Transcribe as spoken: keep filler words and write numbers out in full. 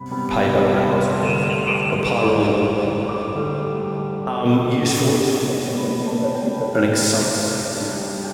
paper, papyrus, um, useful, an exciting.